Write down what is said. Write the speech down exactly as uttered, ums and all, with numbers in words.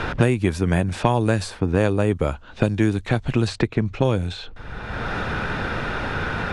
They give the men far less for their labour than do the capitalistic employers.